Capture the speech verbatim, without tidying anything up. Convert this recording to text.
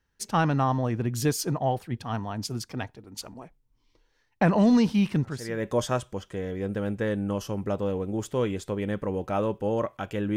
time anomaly that exists in all three timelines that is connected in some way. And only he can perceive. Serie de cosas pues que evidentemente no son plato de buen gusto y esto viene provocado por aquel